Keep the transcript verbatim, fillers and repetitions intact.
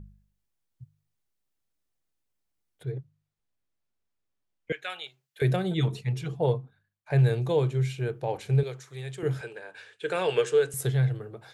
对。就是当你对，当你有钱之后，还能够就是保持那个初心，就是很难。就刚才我们说的慈善什么什么，